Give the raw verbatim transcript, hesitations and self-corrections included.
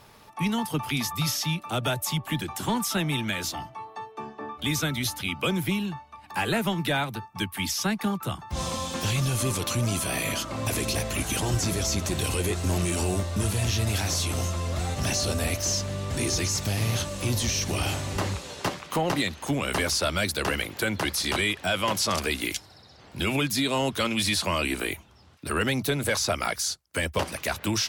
Une entreprise d'ici a bâti plus de trente-cinq mille maisons. Les Industries Bonneville, à l'avant-garde depuis cinquante ans. Rénovez votre univers avec la plus grande diversité de revêtements muraux nouvelle génération. Massonex, des experts et du choix. Combien de coups un Versamax de Remington peut tirer avant de s'enrayer? Nous vous le dirons quand nous y serons arrivés. Le Remington Versamax, peu importe la cartouche,